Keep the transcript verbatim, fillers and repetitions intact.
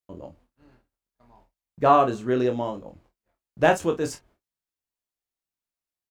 them. God is really among them. That's what this